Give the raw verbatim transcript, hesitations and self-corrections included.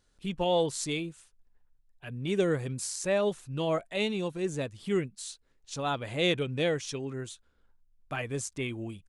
keep all safe, and neither himself nor any of his adherents shall have a head on their shoulders by this day week.